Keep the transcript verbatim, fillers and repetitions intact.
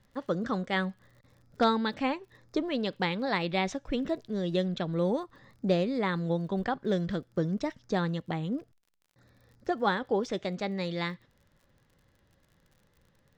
nó vẫn không cao. Còn mặt khác, chính quyền Nhật Bản lại ra sức khuyến khích người dân trồng lúa để làm nguồn cung cấp lương thực vững chắc cho Nhật Bản. Kết quả của sự cạnh tranh này là